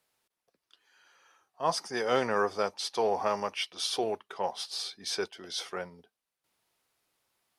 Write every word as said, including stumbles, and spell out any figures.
"Ask the owner of that store how much the sword costs," he said to his friend.